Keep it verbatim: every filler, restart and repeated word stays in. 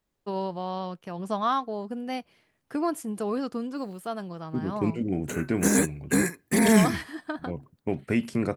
또 뭐 이렇게 엉성하고 근데 그건 진짜 어디서 돈 주고 못 사는 그거 돈 거잖아요. 주고 절대 못 사는 거죠. 어, 뭐, 뭐 베이킹